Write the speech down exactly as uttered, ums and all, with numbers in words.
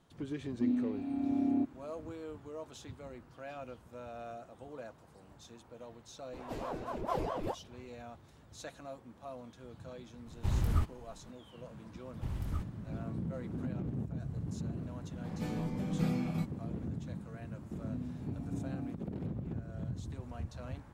Positions in, Colin? Well, we're, we're obviously very proud of, uh, of all our performances, but I would say uh, obviously our second open pole on two occasions has brought us an awful lot of enjoyment. Um, very proud of the fact that uh, in nineteen eighty-one we were second open pole with a checker end of, uh, of the family that we uh, still maintain.